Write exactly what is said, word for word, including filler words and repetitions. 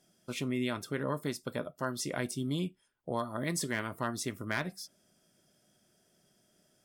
social media on Twitter or Facebook at Pharmacy I T Me, or our Instagram at Pharmacy Informatics.